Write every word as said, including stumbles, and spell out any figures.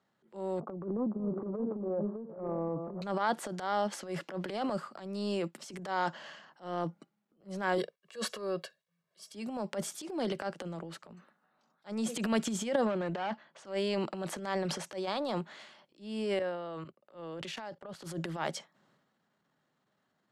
э, как бы люди не привыкли э, признаваться, да, в своих проблемах. Они всегда, э, не знаю, чувствуют стигму, подстигма или как это на русском? Они стигматизированы, да, своим эмоциональным состоянием и э, э, решают просто забивать.